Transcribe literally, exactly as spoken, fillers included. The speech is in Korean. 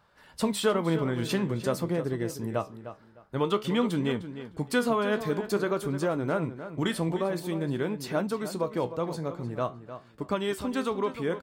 청취자 여러분이 보내주신 문자 소개해드리겠습니다. 네, 먼저 김영준님, 국제사회에 대독제제가 존재하는 한 우리 정부가 할 수 있는 일은 제한적일 수밖에 없다고 생각합니다. 북한이 선제적으로 비핵